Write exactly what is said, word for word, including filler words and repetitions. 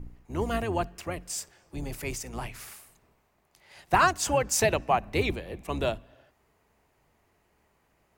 no matter what threats we may face in life. That's what set apart David from the